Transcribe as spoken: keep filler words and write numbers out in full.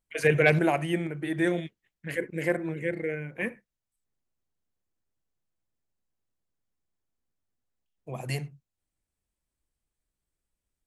زي البني ادمين العاديين بايديهم، من غير من غير من غير آه، ايه. وبعدين